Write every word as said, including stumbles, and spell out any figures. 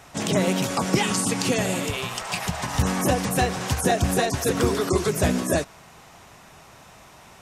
Cake, a piece of cake. Z, Z, Z, Z, Z, Google, Google, Z, Z.